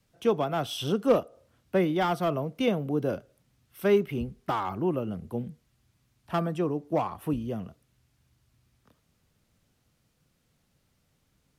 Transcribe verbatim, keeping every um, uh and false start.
就把那十个被押沙龙玷污的妃嫔打入了冷宫，他们就如寡妇一样了。